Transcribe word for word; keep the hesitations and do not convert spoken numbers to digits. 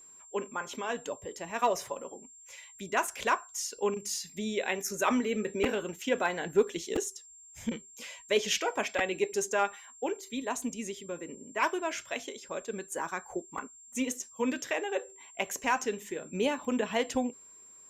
und manchmal doppelte Herausforderungen. Wie das klappt und wie ein Zusammenleben mit mehreren Vierbeinern wirklich ist, hm. welche Stolpersteine gibt es da und wie lassen die sich überwinden? Darüber spreche ich heute mit Sarah Kopmann. Sie ist Hundetrainerin, Expertin für mehr Hundehaltung